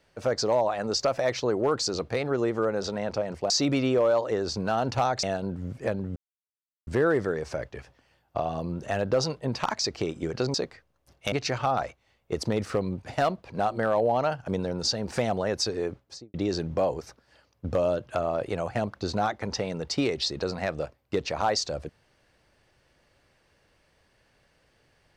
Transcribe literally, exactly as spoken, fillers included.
effects at all, and the stuff actually works as a pain reliever and as an anti-inflammatory. C B D oil is non-toxic and, and very, very effective. Um, and it doesn't intoxicate you. It doesn't sick and get you high. It's made from hemp, not marijuana. I mean, they're in the same family. It's a, C B D is in both. But, uh, you know, hemp does not contain the T H C. It doesn't have the get you high stuff. It